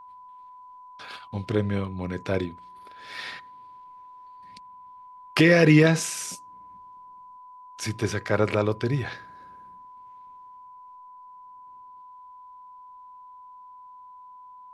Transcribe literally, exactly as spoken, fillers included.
un premio monetario. ¿Qué harías si te sacaras la lotería?